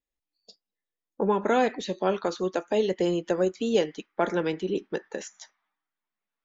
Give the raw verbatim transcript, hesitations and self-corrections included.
Oma praeguse palga suudab välja teenida vaid viiendik parlamendiliikmetest.